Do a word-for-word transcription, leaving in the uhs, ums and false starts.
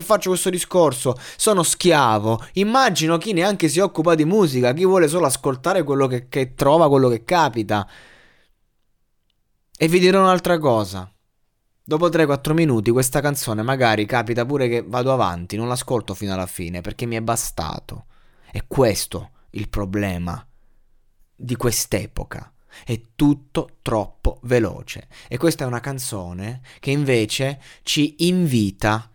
faccio questo discorso, sono schiavo. Immagino chi neanche si occupa di musica, chi vuole solo ascoltare quello che, che trova, quello che capita. E vi dirò un'altra cosa. Dopo tre quattro minuti questa canzone magari capita pure che vado avanti, non l'ascolto fino alla fine perché mi è bastato. E questo il problema di quest'epoca. È tutto troppo veloce. E questa è una canzone che invece ci invita